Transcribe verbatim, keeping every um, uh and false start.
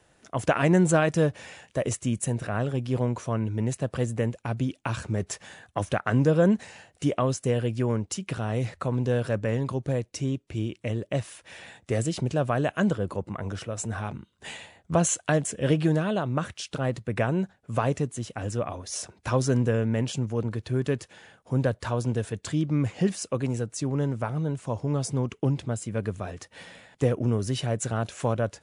Auf der einen Seite, da ist die Zentralregierung von Ministerpräsident Abiy Ahmed. Auf der anderen die aus der Region Tigray kommende Rebellengruppe T P L F, der sich mittlerweile andere Gruppen angeschlossen haben. Was als regionaler Machtstreit begann, weitet sich also aus. Tausende Menschen wurden getötet, Hunderttausende vertrieben, Hilfsorganisationen warnen vor Hungersnot und massiver Gewalt. Der UNO-Sicherheitsrat fordert